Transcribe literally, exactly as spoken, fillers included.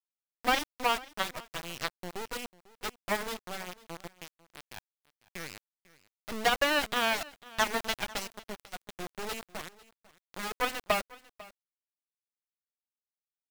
Another uh, element of the really